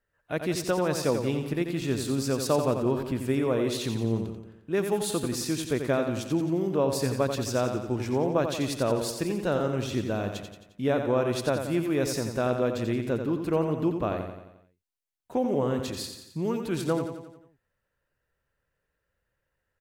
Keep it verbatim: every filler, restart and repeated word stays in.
A questão é se alguém crê que Jesus é o Salvador que veio a este mundo, levou sobre si os pecados do mundo ao ser batizado por João Batista aos trinta anos de idade, e agora está vivo e assentado à direita do trono do Pai. Como antes, muitos não